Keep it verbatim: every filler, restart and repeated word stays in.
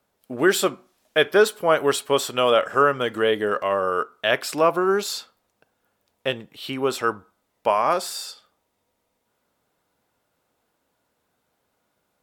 we're so at this point we're supposed to know that her and McGregor are ex-lovers, and he was her boss.